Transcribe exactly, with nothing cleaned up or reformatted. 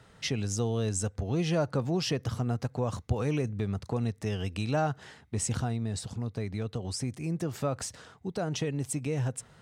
של אזור זפוריז'ה קבעו שתחנת הכוח פועלת במתכונת רגילה. בשיחה עם סוכנות הידיעות הרוסית אינטרפקס, הוא טען שנציגי הצ...